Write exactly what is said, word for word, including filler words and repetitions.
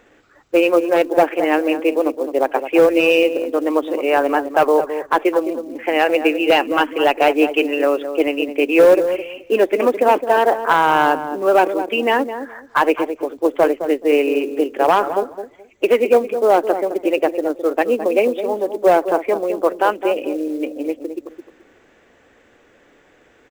Venimos de una época generalmente, bueno, pues de vacaciones, donde hemos eh, además estado haciendo generalmente vida más en la calle que en, los, que en el interior, y nos tenemos que adaptar a nuevas rutinas, a veces por supuesto al estrés del, del trabajo. Ese sería un tipo de adaptación que tiene que hacer nuestro organismo. Y hay un segundo tipo de adaptación muy importante en, en este tipo